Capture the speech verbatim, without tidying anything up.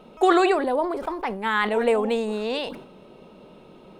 กูรู้อยู่แล้วว่ามึงจะต้องแต่งงานเร็วๆนี้